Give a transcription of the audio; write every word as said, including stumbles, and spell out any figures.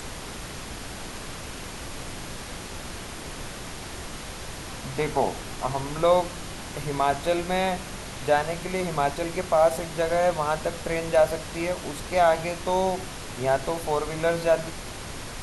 देखो हम लोग हिमाचल में जाने के लिए, हिमाचल के पास एक जगह है वहाँ तक ट्रेन जा सकती है, उसके आगे तो या तो फोर व्हीलर्स जाती